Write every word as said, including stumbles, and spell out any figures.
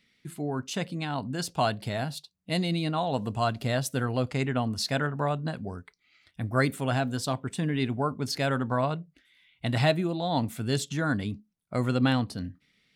for checking out this podcast and any and all of the podcasts that are located on the Scattered Abroad Network. I'm grateful to have this opportunity to work with Scattered Abroad and to have you along for this journey over the mountain.